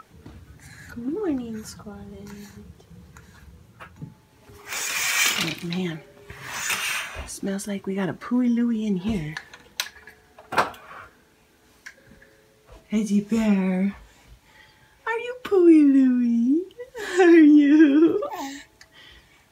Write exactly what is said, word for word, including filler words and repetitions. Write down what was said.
Good morning, Scarlett. Oh, man. Smells like we got a Pooey Louie in here. Teddy bear. Are you Pooey Louie? Are you?